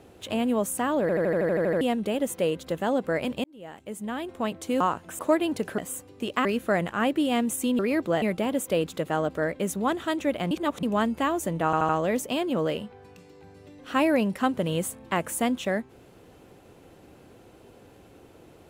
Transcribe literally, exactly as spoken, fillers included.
annual salary of data stage developer in India is nine point two lakhs. According to Chris, the salary for an I B M senior data stage developer is one hundred twenty-one thousand dollars annually. Hiring companies: Accenture,